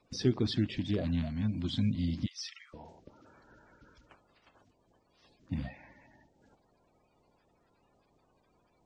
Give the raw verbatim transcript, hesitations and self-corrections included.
쓸 것을 주지 아니하면 무슨 이익이 있으리요. 예.